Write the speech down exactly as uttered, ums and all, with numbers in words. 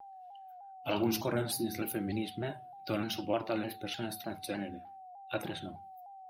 Alguns corrents dins del feminisme donen suport a les persones transgènere, altres no.